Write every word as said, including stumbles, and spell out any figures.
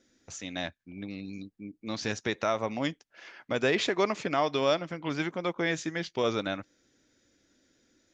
assim, né? Não, não se respeitava muito. Mas daí chegou no final do ano, foi inclusive quando eu conheci minha esposa, né?